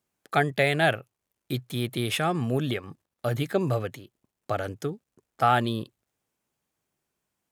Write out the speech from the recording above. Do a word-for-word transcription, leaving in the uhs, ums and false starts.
container इत्येतेषां मूल्यम् अधिकं भवति, परन्तु तानि